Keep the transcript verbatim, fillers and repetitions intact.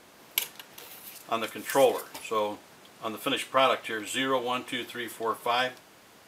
on the controller. So on the finished product here, zero, one, two, three, four, five,